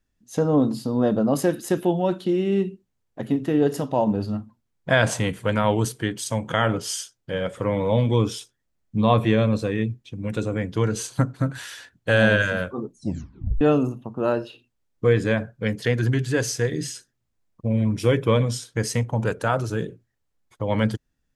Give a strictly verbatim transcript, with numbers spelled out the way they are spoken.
Você não, você não lembra, não? Você, você formou aqui, aqui no interior de São Paulo mesmo, né? É, assim, foi na U S P de São Carlos. É, foram longos nove anos aí, de muitas aventuras. É, você É, ficou que anos na faculdade? pois é, eu entrei em dois mil e dezesseis, com dezoito anos recém-completados aí. Foi um momento